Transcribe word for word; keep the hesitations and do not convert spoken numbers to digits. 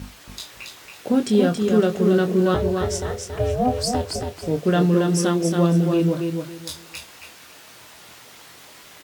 Kkooti yakutuula ku lunaku lwa okulamula omusango gwa Mugerwa.